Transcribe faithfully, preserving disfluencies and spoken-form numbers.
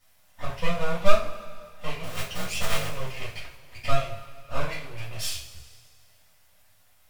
Antolaga egin ditu zinemen horiek, bai, hori duenez.